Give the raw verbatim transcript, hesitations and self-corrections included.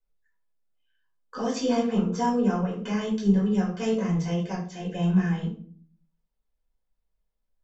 嗰次喺坪洲有榮街見到有雞蛋仔格仔餅賣